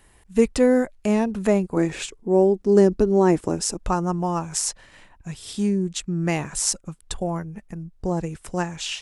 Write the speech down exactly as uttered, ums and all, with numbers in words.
Victor and Vanquished rolled limp and lifeless upon the moss, a huge mass of torn and bloody flesh.